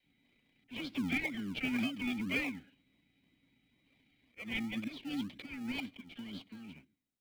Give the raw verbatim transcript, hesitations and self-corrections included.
Just a beggar trying to help another beggar. I mean, this wasn't kind of rough to throw a Spurs on.